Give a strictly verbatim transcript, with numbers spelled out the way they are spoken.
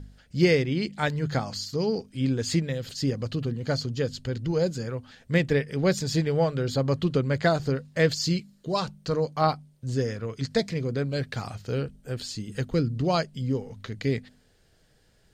Ieri a Newcastle il Sydney F C ha battuto il Newcastle Jets per due a zero, mentre il Western Sydney Wanderers ha battuto il Macarthur F C quattro a zero. Il tecnico del Macarthur F C è quel Dwight Yorke che